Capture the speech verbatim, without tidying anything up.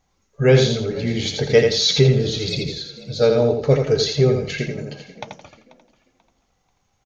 Resin was used against skin diseases as an all-purpose healing treatment.